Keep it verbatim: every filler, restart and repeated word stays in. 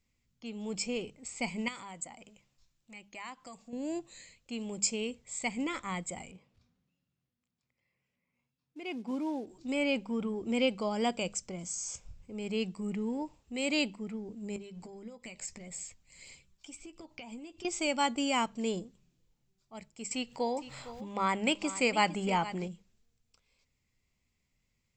कि मुझे सहना आ जाए। मैं क्या कहूँ कि मुझे सहना आ जाए। मेरे गुरु मेरे गुरु मेरे गोलोक एक्सप्रेस, मेरे गुरु मेरे गुरु मेरे गोलोक एक्सप्रेस। किसी को कहने की सेवा दी आपने और किसी को मानने की सेवा दी आपने।